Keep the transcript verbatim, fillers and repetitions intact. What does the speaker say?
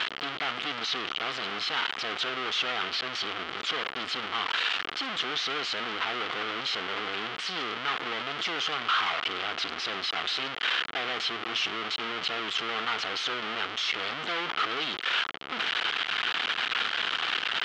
应当硬是调整一下，在周六休养生息很不错，毕竟哈、哦，建筑十二神里还有个危险的为字，那我们就算好也要谨慎小心。拜拜祈福许愿签约交易出哦，那才收营养全都可以。